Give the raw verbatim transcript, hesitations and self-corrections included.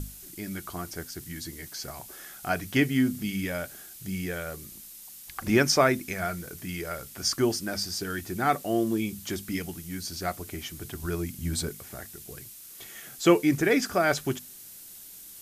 in the context of using Excel. Uh, to give you the uh, the um, the insight and the uh, the skills necessary to not only just be able to use this application, but to really use it effectively. So in today's class, which